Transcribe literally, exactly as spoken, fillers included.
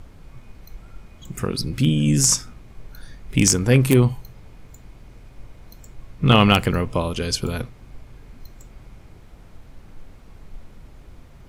Some frozen peas. Peas and thank you. No, I'm not going to apologize for that.